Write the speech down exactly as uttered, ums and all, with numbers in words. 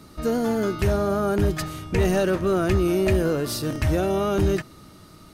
ज्ञान मेहरबानी ज्ञान